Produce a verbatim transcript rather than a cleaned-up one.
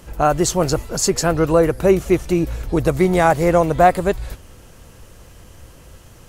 Uh, this one's a, a six hundred litre P fifty with the Vineyard head on the back of it.